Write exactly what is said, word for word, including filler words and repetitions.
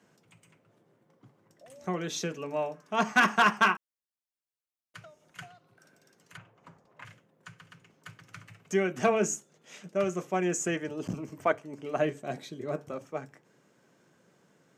Holy shit, Lamal. Dude, that was that was the funniest save in fucking life, actually. What the fuck?